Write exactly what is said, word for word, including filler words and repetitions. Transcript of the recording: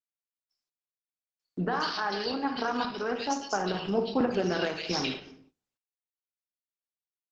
Da algunas ramas gruesas para los músculos de la región.